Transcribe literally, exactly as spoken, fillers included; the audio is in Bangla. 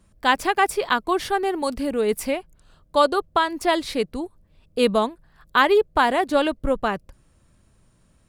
কাছাকাছি আকর্ষণের মধ্যে রয়েছে কদপ্পাঞ্চাল সেতু এবং আরিপ্পারা জলপ্রপাত।